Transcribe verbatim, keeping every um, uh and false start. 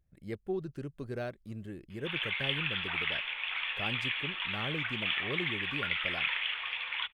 எப்போது திருப்புகிறார் இன்று இரவு கட்டாயம் வந்து விடுவார் காஞ்சிக்கும் நாளை தினம் ஓலை எழுதி அனுப்பலாம்.